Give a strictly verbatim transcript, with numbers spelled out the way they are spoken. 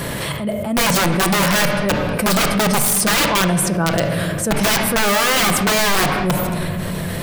and energy, because we have to, because we have to be just so honest about it. So Connect for All is where, like, with